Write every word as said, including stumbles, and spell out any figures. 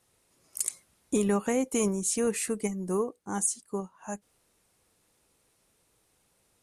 Il aurait été initié au shugendo ainsi qu'au hapkido.